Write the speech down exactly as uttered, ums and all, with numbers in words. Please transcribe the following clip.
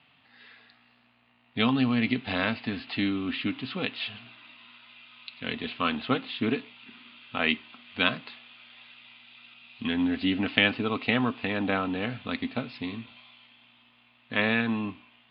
The only way to get past is to shoot the switch. So I just find the switch, shoot it, like that. And then there's even a fancy little camera pan down there, like a cutscene. And